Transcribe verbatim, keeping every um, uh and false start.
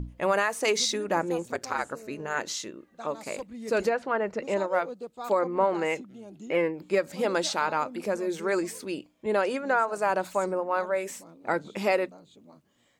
And when I say shoot, I mean photography, not shoot. Okay. So just wanted to interrupt for a moment and give him a shout out because it was really sweet. You know, even though I was at a Formula One race or headed